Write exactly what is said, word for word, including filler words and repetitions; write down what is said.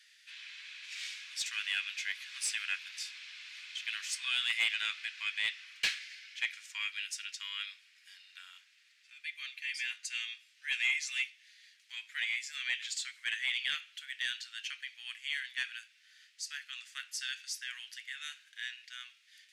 Let's try the oven trick. Let's see what happens. Just going to slowly heat it up bit by bit. Check for five minutes at a time. And uh, so the big one came out um, really easily. Well, pretty easily. I mean, it just took a bit of heating up. Took it down to the chopping board here and gave it a smack on the flat surface there all together. And um,